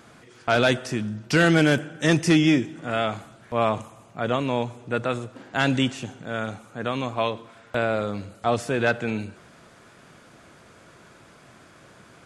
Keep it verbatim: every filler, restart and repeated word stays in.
I like to germinate into you. Uh, well, I don't know. That does andich. Uh, I don't know how uh, I'll say that in